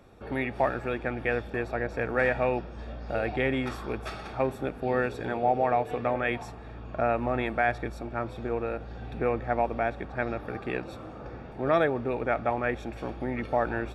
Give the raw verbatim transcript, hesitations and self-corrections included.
Community partners really come together for this. Like I said, Ray of Hope, uh, Getty's with hosting it for us, and then Walmart also donates uh, money and baskets sometimes to be able to, to be able to have all the baskets, have enough for the kids. We're not able to do it without donations from community partners.